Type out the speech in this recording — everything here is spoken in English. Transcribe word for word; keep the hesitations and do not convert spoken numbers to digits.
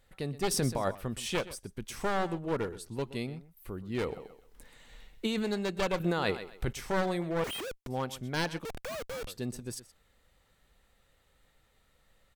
and disembark from ships that patrol the waters looking for you. Even in the dead of night, patrolling warships launch magical into the